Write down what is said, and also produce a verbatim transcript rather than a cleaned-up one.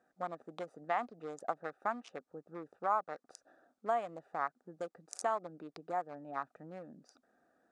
One of the disadvantages of her friendship with Ruth Roberts lay in the fact that they could seldom be together in the afternoons.